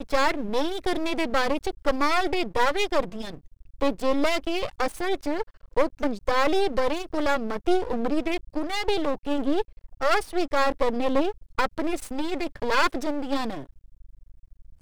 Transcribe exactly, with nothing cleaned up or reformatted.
प्रचार नेईं करने दे बारे च कमाल दे दाह्वे करदियां न ते जेल्लै के असल च ओह् पंजताली ब'रें कोला मती उमरी दे कु'नै बी लोकें गी अस्वीकार करने लेई अपने स्नेहे दे खलाफ जंदियां न।